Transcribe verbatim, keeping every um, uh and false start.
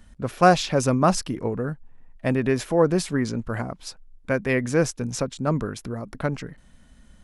The flesh has a musky odor, and it is for this reason, perhaps, that they exist in such numbers throughout the country.